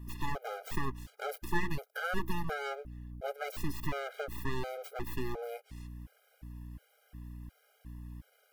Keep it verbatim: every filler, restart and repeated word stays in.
I've played it all day long with my sister, her friends, my family.